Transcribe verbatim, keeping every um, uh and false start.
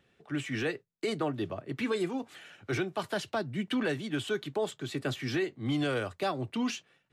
Le sujet est dans le débat. Et puis voyez-vous, je ne partage pas du tout l'avis de ceux qui pensent que c'est un sujet mineur, car on touche